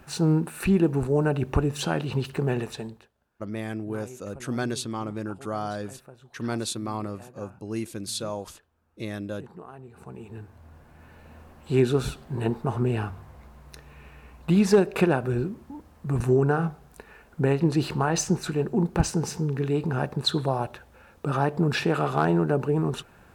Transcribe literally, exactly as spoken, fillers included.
Es sind viele Bewohner, die polizeilich nicht gemeldet sind. A man with a tremendous amount of inner drive, tremendous amount of, of belief in self, and uh, nur einige von ihnen. Jesus nennt noch mehr. Diese Kellerbewohner melden sich meistens zu den unpassendsten Gelegenheiten zu Wort, bereiten uns Scherereien oder bringen uns